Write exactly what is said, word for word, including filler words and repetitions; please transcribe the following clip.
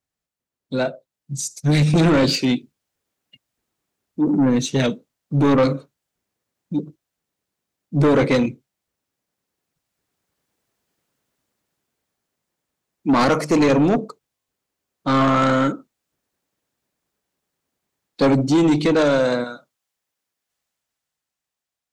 لا، ستمية واتنين وعشرين. ماشي يلا. دورك. دورك انت. معركة اليرموك. آه. طب اديني كده.